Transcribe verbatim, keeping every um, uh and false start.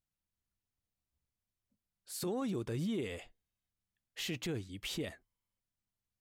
所有的夜是这一片。